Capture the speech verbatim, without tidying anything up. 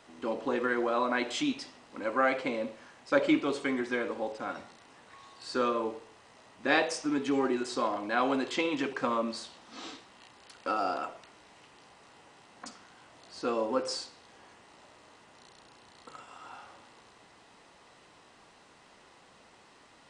don't play very well, and I cheat whenever I can. So I keep those fingers there the whole time. So that's the majority of the song. Now when the change-up comes, uh, so let's,